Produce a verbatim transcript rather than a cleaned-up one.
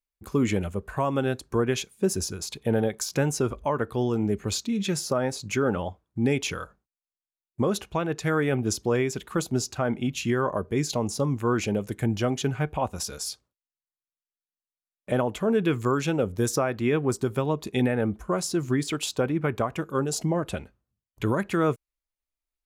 Inclusion of a prominent British physicist in an extensive article in the prestigious science journal Nature. Most planetarium displays at Christmas time each year are based on some version of the conjunction hypothesis. An alternative version of this idea was developed in an impressive research study by Doctor Ernest Martin, director of